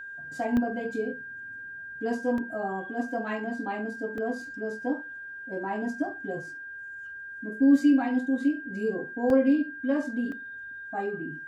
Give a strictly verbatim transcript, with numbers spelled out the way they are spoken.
Sign बदलायचे, प्लसचं प्लसचं minus, मायनसचं plus, प्लसचं मायनसचं plus. Mug to C minus two C zero, four D plus D five D.